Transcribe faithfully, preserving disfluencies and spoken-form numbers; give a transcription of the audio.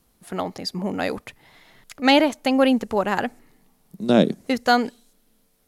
för någonting som hon har gjort. Men rätten går inte på det här. Nej. Utan